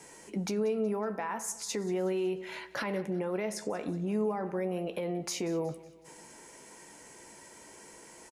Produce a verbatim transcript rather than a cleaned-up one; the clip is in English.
doing your best to really kind of notice what you are bringing into